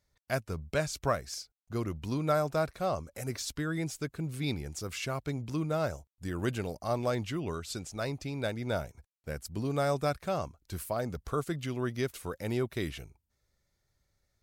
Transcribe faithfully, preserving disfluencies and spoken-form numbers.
At the best price, go to Blue Nile dot com and experience the convenience of shopping Blue Nile, the original online jeweler since nineteen ninety-nine. That's Blue Nile dot com to find the perfect jewelry gift for any occasion.